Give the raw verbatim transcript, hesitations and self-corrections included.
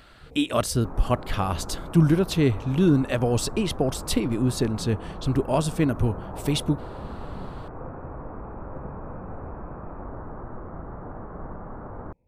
E-Oddset podcast. Du lytter til lyden af vores e-sports tv-udsendelse, som du også finder på Facebook.